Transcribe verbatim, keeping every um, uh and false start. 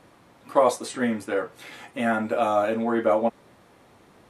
across the streams there, and uh, and worry about one.